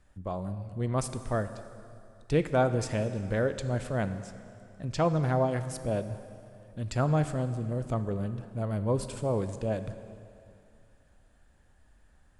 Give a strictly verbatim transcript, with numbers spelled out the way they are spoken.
Balin, we must depart. Take thou this head, and bear it to my friends, and tell them how I have sped, and tell my friends in Northumberland that my most foe is dead.